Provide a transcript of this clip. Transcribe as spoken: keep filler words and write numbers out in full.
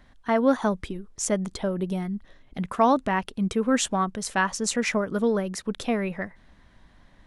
"I will help you," said the toad again, and crawled back into her swamp as fast as her short little legs would carry her.